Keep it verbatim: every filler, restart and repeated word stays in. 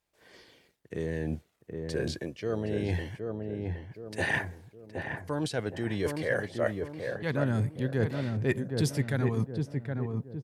In It says in Germany, in Germany, Germany. Firms have a duty of care. Sorry. Of care. Yeah, no, no, you're good. No, no, they, you're good. Just to kind of, just to kind of.